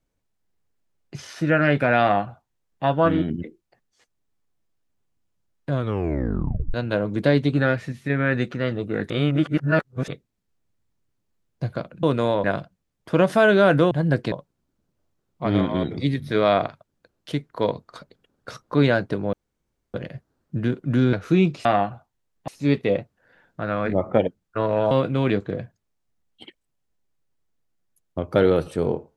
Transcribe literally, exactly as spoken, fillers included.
知らないから、あまり、うん。あの、なんだろう、具体的な説明はできないんだけど、演劇な、なんか、ローの、なトラファルガーロー、なんだっけ、あうんの、技うん。術は結構か、かっこいいなって思うよね。ル、ル、雰囲気が、すべて、あの、わかる。の能力。わかるわ、超。